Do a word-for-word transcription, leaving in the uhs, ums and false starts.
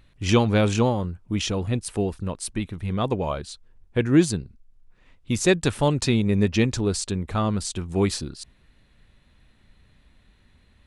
Jean Valjean, we shall henceforth not speak of him otherwise, had risen. He said to Fantine in the gentlest and calmest of voices,